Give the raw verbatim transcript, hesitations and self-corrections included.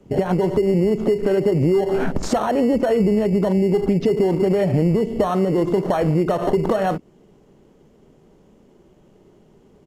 क्या दोस्तों ये न्यूज किस तरह से जियो सारी की सारी दुनिया की कंपनी को पीछे छोड़ते हुए हिंदुस्तान में दोस्तों फाइव जी का खुद का